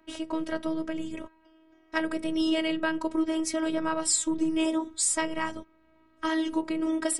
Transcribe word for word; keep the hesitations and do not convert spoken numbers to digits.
contra todo peligro. A lo que tenía en el banco Prudencio lo llamaba su dinero sagrado, algo que nunca se